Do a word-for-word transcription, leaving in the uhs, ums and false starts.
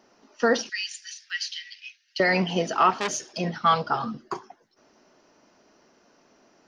first raised this question during his office in Hong Kong.